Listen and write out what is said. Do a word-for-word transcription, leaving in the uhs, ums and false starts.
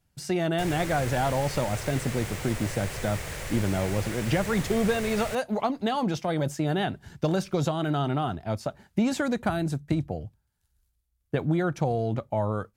C N N, that guy's out also, ostensibly for creepy sex stuff, even though it wasn't. Jeffrey Toobin, he's, I'm, now I'm just talking about C N N. The list goes on and on and on outside. These are the kinds of people that we are told are